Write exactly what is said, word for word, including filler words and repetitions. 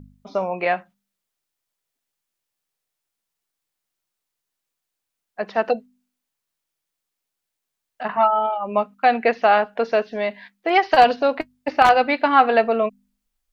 मौसम हो गया। अच्छा तो हाँ, मक्खन के साथ तो सच में। तो ये सरसों के साग अभी कहाँ अवेलेबल होंगे?